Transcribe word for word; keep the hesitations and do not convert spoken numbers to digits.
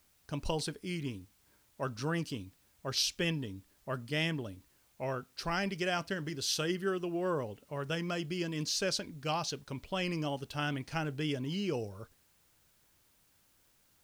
compulsive eating or drinking or spending or gambling or trying to get out there and be the savior of the world, or they may be an incessant gossip, complaining all the time and kind of be an Eeyore.